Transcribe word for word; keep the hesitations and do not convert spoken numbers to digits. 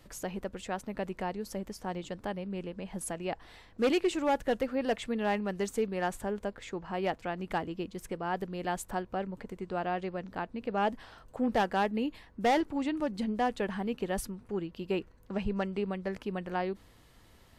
सहित प्रशासनिक अधिकारियों सहित स्थानीय जनता ने मेले में हिस्सा लिया। मेले की शुरुआत करते हुए लक्ष्मी नारायण मंदिर से मेला स्थल तक शोभा यात्रा निकाली गई, जिसके बाद मेला स्थल पर मुख्य अतिथि द्वारा रिबन काटने के बाद खूंटा गाड़ने, बैल पूजन व झंडा चढ़ाने की रस्म पूरी की गई। वहीं मंडी मंडल की मंडलायुक्त